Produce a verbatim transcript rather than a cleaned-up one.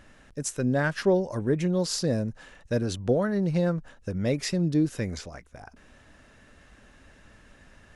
It's the natural, original sin that is born in him that makes him do things like that.